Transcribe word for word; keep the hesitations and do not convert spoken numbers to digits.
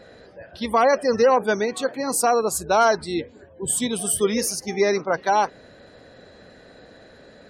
que vai atender, obviamente, a criançada da cidade, os filhos dos turistas que vierem para cá.